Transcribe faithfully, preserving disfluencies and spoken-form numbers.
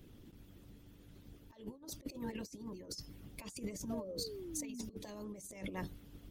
Algunos pequeñuelos indios, casi desnudos, se disputaban mecerla.